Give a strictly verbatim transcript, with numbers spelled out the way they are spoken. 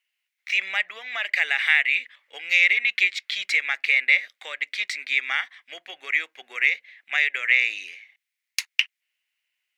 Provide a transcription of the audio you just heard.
Thim maduong' mar Kalahari ong'ere nikech kite makende kod kit ngima mopogore opogore mayudore e iye.